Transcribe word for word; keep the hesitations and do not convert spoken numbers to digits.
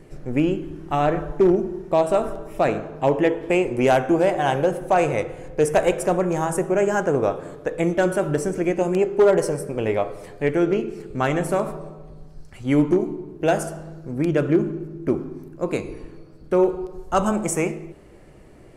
V R to cos of five, outlet पे V R to है and angle five है, तो इसका x का वन यहाँ से पूरा यहाँ तक होगा, तो इन टर्म्स ऑफ डिस्टेंस लगे तो हमें ये पूरा डिस्टेंस मिलेगा, तो it will be minus of U two plus V W to. Okay, तो अब हम इसे